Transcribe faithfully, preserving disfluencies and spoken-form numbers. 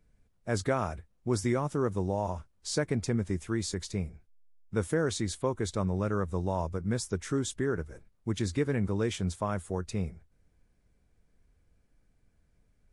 As God was the author of the law, Second Timothy three sixteen. The Pharisees focused on the letter of the law but missed the true spirit of it, which is given in Galatians five fourteen.